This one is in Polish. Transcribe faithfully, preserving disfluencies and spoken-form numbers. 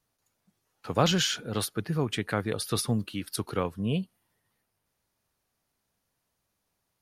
"Towarzysz rozpytywał ciekawie o stosunki w cukrowni."